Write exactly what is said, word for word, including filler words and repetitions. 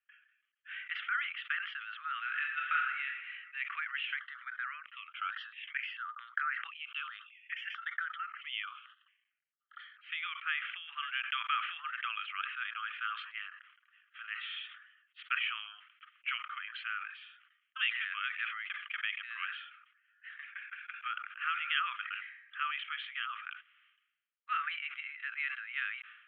It's very expensive as well. The fact that they're quite restrictive with their own contracts, it just makes you go, oh guys, what are you doing? This isn't a good look for you. So you got to pay four hundred dollars, about four hundred dollars, right, thirty-nine thousand yen, for this special job quitting service. I mean, yeah, well, yeah, very good, can be a good yeah. price. But how do you get out of it then? How are you supposed to get out of it? Well, I mean, at the end of the year, you